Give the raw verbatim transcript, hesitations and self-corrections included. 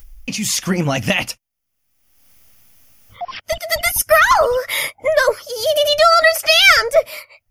Why'd you scream like that? The, the, the scroll! No, you, you don't understand!